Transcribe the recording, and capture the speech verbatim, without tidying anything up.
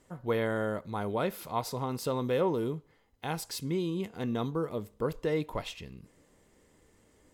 where my wife, Aslihan Selimbeolu, asks me a number of birthday questions.